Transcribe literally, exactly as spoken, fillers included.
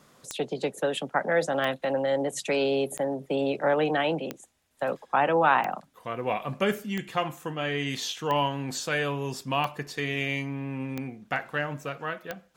Strategic Solution Partners, and I've been in the industry since the early nineties, so quite a while. Quite a while. And both of you come from a strong sales, marketing background, is that right? Yeah.